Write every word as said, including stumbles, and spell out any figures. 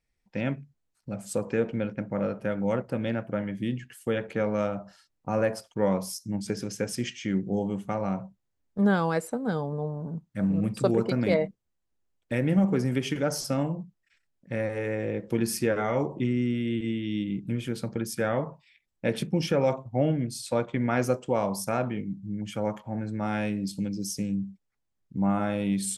tempo. Ela só teve a primeira temporada até agora, também na Prime Video, que foi aquela Alex Cross. Não sei se você assistiu ou ouviu falar. Não, essa não, não, É não- muito sobre o boa que que é. também. É a mesma coisa, investigação é, policial e investigação policial. É tipo um Sherlock Holmes, só que mais atual, sabe? Um Sherlock Holmes mais, vamos dizer assim, mais